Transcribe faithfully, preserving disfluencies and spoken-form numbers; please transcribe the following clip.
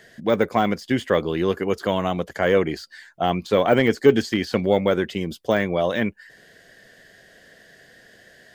weather climates do struggle. You look at what's going on with the Coyotes. Um, so I think it's good to see some warm weather teams playing well. And